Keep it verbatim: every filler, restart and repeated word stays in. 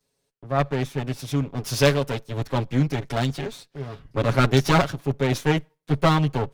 waar P S V dit seizoen, want ze zeggen altijd je wordt kampioen tegen kleintjes, ja. maar dat gaat dit jaar voor P S V totaal niet op.